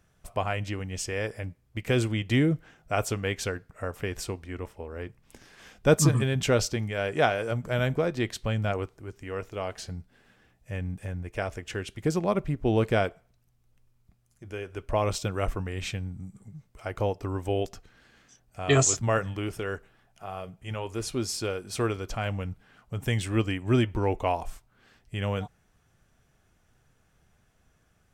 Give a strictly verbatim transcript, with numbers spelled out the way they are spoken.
behind you when you say it. And because we do, that's what makes our, our faith so beautiful, right? That's mm-hmm. an interesting, uh, yeah. I'm, and I'm glad you explained that with, with the Orthodox and, and, and the Catholic Church, because a lot of people look at the, the Protestant Reformation, I call it the revolt, uh, yes. with Martin Luther. Um, you know, this was uh, sort of the time when, when things really, really broke off, you know, and